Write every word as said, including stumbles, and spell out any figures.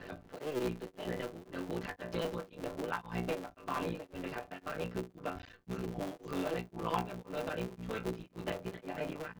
นะครับเอ้ยตื่นเต้นเลยเดี๋ยวเดี๋ยวกูถ้าจะเจอตัวจริงเดี๋ยวกูเล่าให้เป็นแบบตอนนี้เลยนะครับแต่ตอนนี้คือกูแบบมึงกูเหืออะไรกูร้อนไปหมดเลยตอนนี้ช่วยกูทีกูแต่ที่ไหนอะไรดีวะ